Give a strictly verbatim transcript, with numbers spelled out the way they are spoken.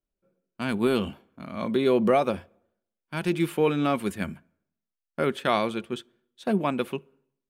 I will. I'll be your brother. How did you fall in love with him? Oh, Charles, it was so wonderful.